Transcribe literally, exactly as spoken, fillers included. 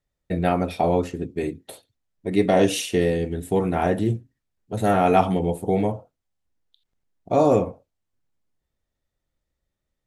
إني أعمل حواوشي في البيت. بجيب عيش آه، من الفرن عادي، مثلا على لحمة مفرومة. اه.